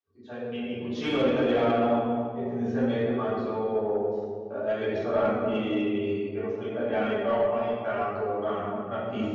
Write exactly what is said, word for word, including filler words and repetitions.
Cioè, mi, mi cucino l'italiano e tendenzialmente mangio eh, nei ristoranti che non sono italiani, però ogni tanto una, una pizza